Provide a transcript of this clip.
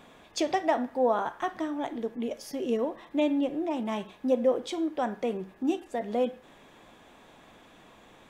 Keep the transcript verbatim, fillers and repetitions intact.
Chịu tác động của áp cao lạnh lục địa suy yếu nên những ngày này nhiệt độ chung toàn tỉnh nhích dần lên.